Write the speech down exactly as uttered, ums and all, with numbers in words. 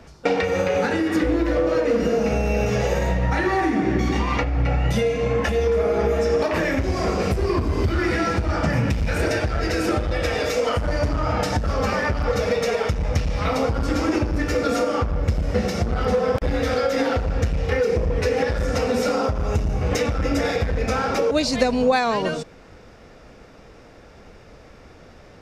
Wish them well.